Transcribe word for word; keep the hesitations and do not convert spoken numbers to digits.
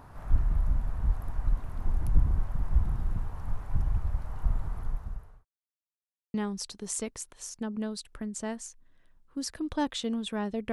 announced the sixth snub-nosed princess, whose complexion was rather dark.